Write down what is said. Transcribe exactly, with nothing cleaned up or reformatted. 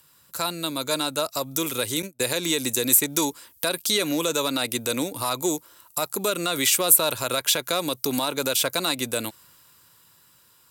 ಖಾನ್ನ ಮಗನಾದ ಅಬ್ದುಲ್ ರಹೀಂ ದೆಹಲಿಯಲ್ಲಿ ಜನಿಸಿದ್ದು ಟರ್ಕಿಯ ಮೂಲದವನಾಗಿದ್ದನು ಹಾಗೂ ಅಕ್ಬರ್ನ ವಿಶ್ವಾಸಾರ್ಹ ರಕ್ಷಕ ಮತ್ತು ಮಾರ್ಗದರ್ಶಕನಾಗಿದ್ದನು.